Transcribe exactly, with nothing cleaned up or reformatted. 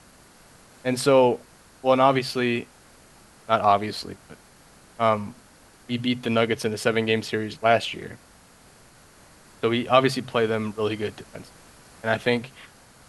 And so, well, and obviously, not obviously, but um, we beat the Nuggets in the seven-game series last year. So we obviously play them really good defense. And I think